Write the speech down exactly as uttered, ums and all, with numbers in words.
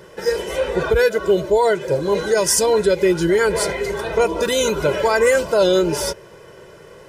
O prédio comporta uma ampliação de atendimentos para trinta, quarenta anos.